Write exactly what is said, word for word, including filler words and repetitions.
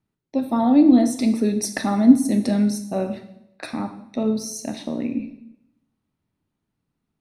The following list includes common symptoms of colpocephaly.